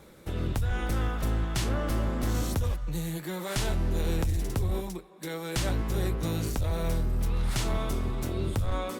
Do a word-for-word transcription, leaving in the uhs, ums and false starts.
Что мне говорят твои губы, говорят твои глаза?